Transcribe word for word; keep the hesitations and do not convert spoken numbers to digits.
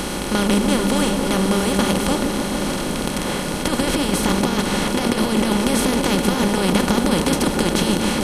mang đến niềm vui, năm mới và hạnh phúc. Thưa quý vị, sáng qua, đại biểu Hội đồng Nhân dân thành phố Hà Nội đã có buổi tiếp xúc cử tri